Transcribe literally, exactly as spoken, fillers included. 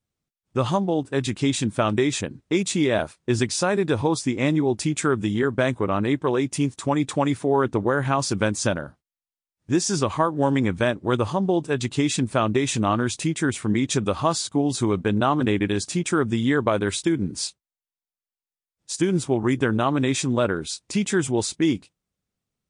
The Humboldt Education Foundation, H E F, is excited to host the annual Teacher of the Year banquet on April eighteenth, twenty twenty-four at the Warehouse Event Center. This is a heartwarming event where the Humboldt Education Foundation honors teachers from each of the H U S schools who have been nominated as Teacher of the Year by their students. Students will read their nomination letters, teachers will speak,